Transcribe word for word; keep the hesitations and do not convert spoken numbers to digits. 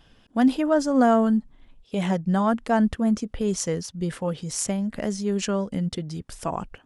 When he was alone, he had not gone twenty paces before he sank as usual into deep thought.